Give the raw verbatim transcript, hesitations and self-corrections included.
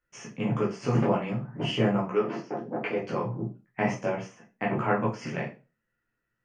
Includes sulfonyl, cyano groups, keto, esters, and carboxylate.